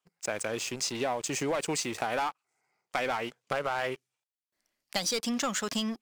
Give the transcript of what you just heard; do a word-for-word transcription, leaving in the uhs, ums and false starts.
仔仔寻奇要继续外出取材啦，拜拜拜拜。感谢听众收听